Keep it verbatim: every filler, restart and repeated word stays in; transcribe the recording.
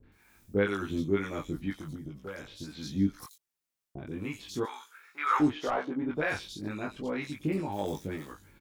better isn't good enough if you could be the best. This is youth. And he strove, he would always strive to be the best, and that's why he became a Hall of Famer.